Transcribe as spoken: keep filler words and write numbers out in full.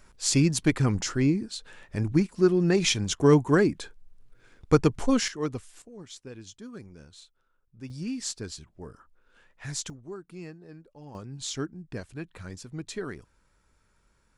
Seeds become trees, and weak little nations grow great. But the push or the force that is doing this, the yeast as it were, has to work in and on certain definite kinds of material.